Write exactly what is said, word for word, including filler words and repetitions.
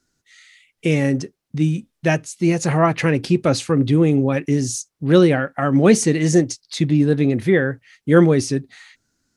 And the that's the Yetzer Hara trying to keep us from doing what is really our, our moisid isn't to be living in fear. Your moisid